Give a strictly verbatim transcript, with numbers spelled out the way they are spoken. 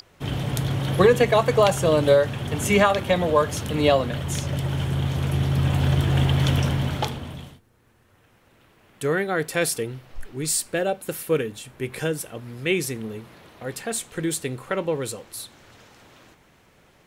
We're going to take off the glass cylinder and see how the camera works in the elements. During our testing, we sped up the footage because, amazingly, our tests produced incredible results.